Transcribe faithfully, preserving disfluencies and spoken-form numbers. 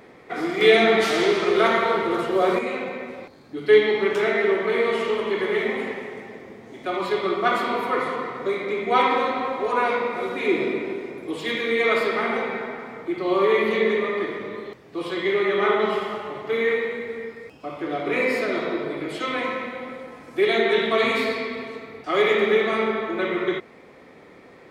Hoy día hay un relajo entre la ciudadanía y ustedes comprenderán que los medios son los que tenemos y estamos haciendo el máximo esfuerzo, veinticuatro horas al día, los siete días a la semana y todavía hay gente que no tiene. Entonces quiero llamarlos a ustedes, parte de la prensa, de las comunicaciones del, del país, a ver este tema una perspectiva.